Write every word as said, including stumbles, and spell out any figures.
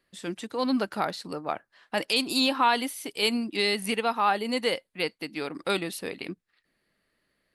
düşünüyorum. Çünkü onun da karşılığı var. Hani en iyi hali, en e, zirve halini de reddediyorum. Öyle söyleyeyim.